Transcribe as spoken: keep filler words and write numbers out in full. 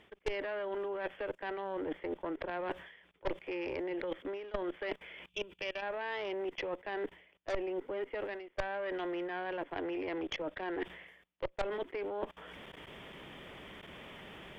que era de un lugar cercano donde se encontraba, porque en el dos mil once imperaba en Michoacán la delincuencia organizada denominada la familia michoacana. Por tal motivo,